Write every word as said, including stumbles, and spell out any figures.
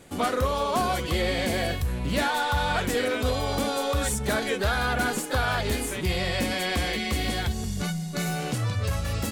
пороге. Я вернусь, когда растает снег.